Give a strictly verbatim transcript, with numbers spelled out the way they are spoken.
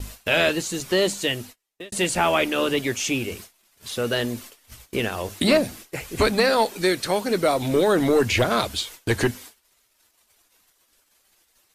uh, this is this, and this is how I know that you're cheating. So then, you know. Yeah, but now they're talking about more and more jobs that could